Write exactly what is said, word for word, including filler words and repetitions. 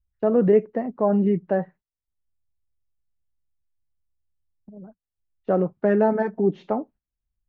चलो देखते हैं कौन जीतता है। है ना? चलो पहला मैं पूछता हूँ।